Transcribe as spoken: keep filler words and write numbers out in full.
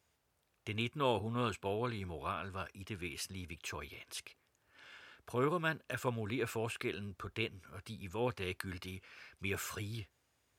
Det nittende århundredes borgerlige moral var i det væsentlige viktoriansk. Prøver man at formulere forskellen på den og de i vore dage gyldige, mere frie,